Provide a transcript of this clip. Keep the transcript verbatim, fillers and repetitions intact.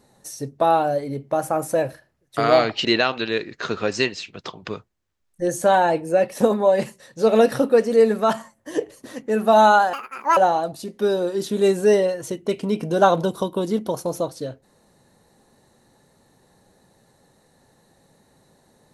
C'est pas, il est pas sincère, tu Ah, vois. qu'il est l'arme de le crocodile, si je me trompe pas. C'est ça, exactement. Genre, le crocodile, il va, il va, voilà, un petit peu utiliser cette technique de l'arbre de crocodile pour s'en sortir.